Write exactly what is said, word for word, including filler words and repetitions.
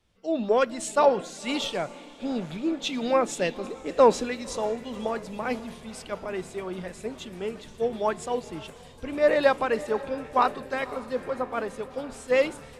O mod Salsicha com vinte e uma setas. Então, se liga só, um dos mods mais difíceis que apareceu aí recentemente foi o mod Salsicha. Primeiro ele apareceu com quatro teclas, depois apareceu com seis